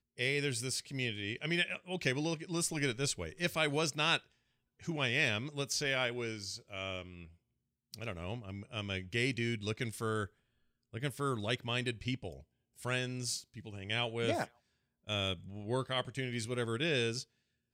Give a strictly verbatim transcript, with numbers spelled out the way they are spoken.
A, there's this community. I mean, okay, well, look, let's look at it this way. If I was not who I am, let's say I was, um, I don't know, I'm I'm a gay dude looking for looking for like-minded people, friends, people to hang out with, yeah. uh, work opportunities, whatever it is.